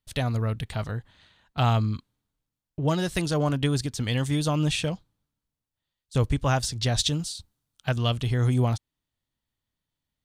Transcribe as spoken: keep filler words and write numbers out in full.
down the road to cover. Um, one of the things I want to do is get some interviews on this show. So if people have suggestions, I'd love to hear who you want to.